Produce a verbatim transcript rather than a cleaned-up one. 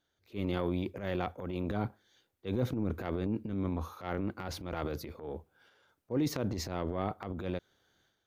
ኬንያዊ ራይላ ኦዲንጋ ደገፍ ንምርካብን ንምምኻርን አስመራ በዚሁ ፖሊስ አዲስ አበባ አብገለ